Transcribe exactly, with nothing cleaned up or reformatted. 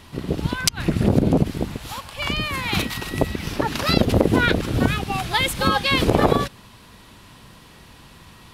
Okay. Let's go again. Come on.